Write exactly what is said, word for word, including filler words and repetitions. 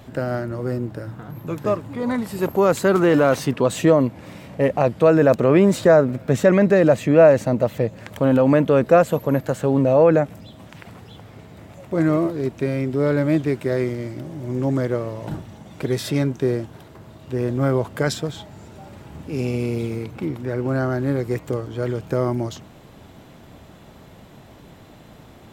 noventa. Doctor, ¿qué análisis se puede hacer de la situación eh, actual de la provincia, especialmente de la ciudad de Santa Fe, con el aumento de casos, con esta segunda ola? Bueno, este, indudablemente que hay un número creciente de nuevos casos y de alguna manera que esto ya lo estábamos